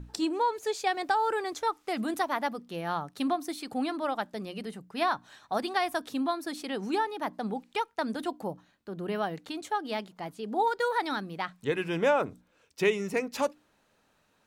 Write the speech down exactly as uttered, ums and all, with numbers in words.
김범수 씨 하면 떠오르는 추억들 문자 받아볼게요. 김범수 씨 공연 보러 갔던 얘기도 좋고요. 어딘가에서 김범수 씨를 우연히 봤던 목격담도 좋고 또 노래와 얽힌 추억 이야기까지 모두 환영합니다. 예를 들면 제 인생 첫